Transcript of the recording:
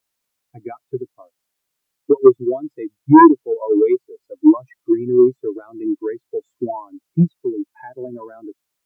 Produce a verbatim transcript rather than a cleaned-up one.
I got to the park. What was once a beautiful oasis of lush greenery surrounding graceful swans peacefully paddling around a